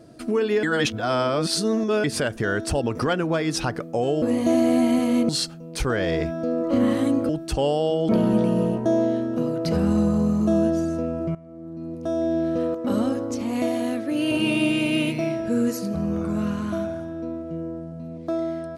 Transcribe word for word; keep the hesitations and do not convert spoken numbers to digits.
William does my Sethier, Tom Grenaways, Hag Olds, Trey, Hang Tall, Neely, O'Toth, O Terry, who's